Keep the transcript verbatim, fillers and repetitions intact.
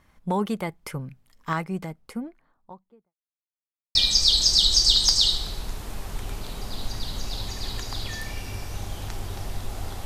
먹이 다툼, 아귀 다툼, 어깨 다툼.